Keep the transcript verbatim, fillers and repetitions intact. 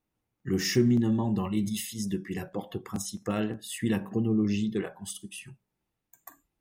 Le cheminement dans l'édifice depuis la porte principale suit la chronologie de la construction.